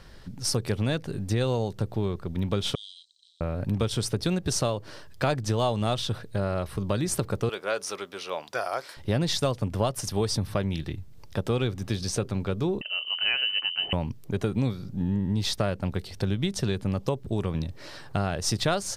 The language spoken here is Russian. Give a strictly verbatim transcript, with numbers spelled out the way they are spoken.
Сокернет делал такую как бы небольшую, э, небольшую статью, написал, как дела у наших э, футболистов, которые играют за рубежом. Так. Я насчитал там двадцать восемь фамилий, которые в две тысячи десятом году... Это, ну, не считая там каких-то любителей, это на топ-уровне. А сейчас